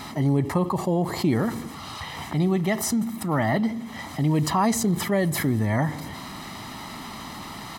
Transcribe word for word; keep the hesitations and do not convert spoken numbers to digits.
and you would poke a hole here, and you would get some thread, and you would tie some thread through there,